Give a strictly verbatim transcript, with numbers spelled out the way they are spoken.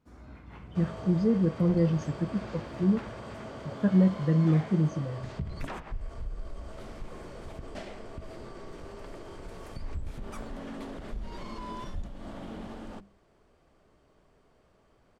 Pierre Crouzet doit engager sa petite fortune pour permettre d'alimenter les élèves.